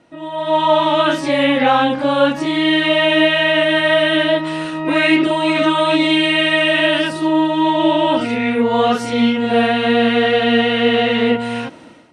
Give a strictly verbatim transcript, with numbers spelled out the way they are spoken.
我显然可见，唯独有耶稣居我心内。